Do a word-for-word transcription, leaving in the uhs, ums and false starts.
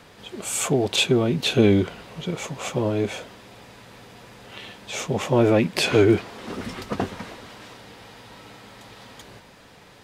four two eight two. Was it four five? It's four five eight two.